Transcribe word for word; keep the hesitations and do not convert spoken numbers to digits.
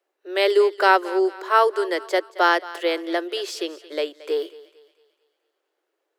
ꯃꯦꯂꯨꯀꯥꯚꯨ ꯐꯥꯎꯗꯨꯅ ꯆꯠꯄ ꯇ꯭ꯔꯦꯟ ꯂꯝꯕꯤꯁꯤꯡ ꯂꯩꯇꯦ꯫